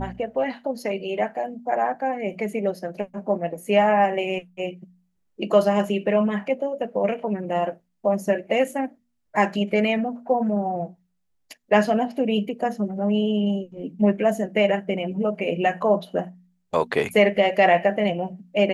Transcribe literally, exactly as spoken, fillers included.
más que puedes conseguir acá en Caracas es que si los centros comerciales eh, y cosas así, pero más que todo te puedo recomendar con certeza, aquí tenemos como las zonas turísticas son muy, muy placenteras, tenemos lo que es la costa. Ok. Cerca de Caracas tenemos